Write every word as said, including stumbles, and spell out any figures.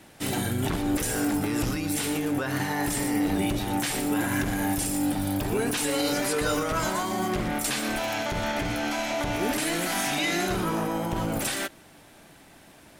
Is leaving you behind, leaving you behind. When things go wrong with you.